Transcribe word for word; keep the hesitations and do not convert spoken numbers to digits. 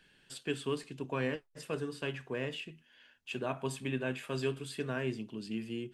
as pessoas que tu conhece fazendo side quest te dá a possibilidade de fazer outros finais, inclusive